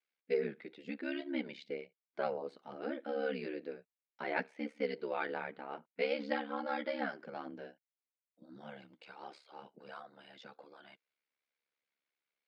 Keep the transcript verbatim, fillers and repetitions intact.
ve ürkütücü görünmemişti. Davos ağır ağır yürüdü. Ayak sesleri duvarlarda ve ejderhalarda yankılandı. Umarım ki asla uyanmayacak olan